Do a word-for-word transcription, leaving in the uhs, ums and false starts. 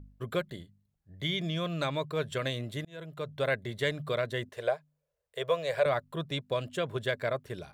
ଦୁର୍ଗଟି D ନିଓନ ନାମକ ଜଣେ ଇଞ୍ଜିନିୟରଙ୍କ ଦ୍ୱାରା ଡିଜାଇନ୍ କରାଯାଇଥିଲା ଏବଂ ଏହାର ଆକୃତି ପଞ୍ଚଭୁଜାକାର ଥିଲା ।